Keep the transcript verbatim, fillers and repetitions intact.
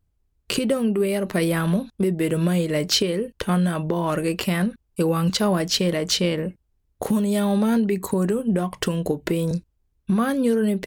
Ki dong dwero pa yamo me bedo mail acel ton aboro keken i wang cawa acel acel kun yamo man bikodo dok tung kupiny. Man nyuto ni